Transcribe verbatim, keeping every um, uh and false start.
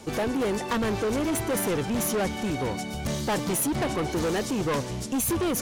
también a mantener este servicio activo. Participa con tu donativo y sigue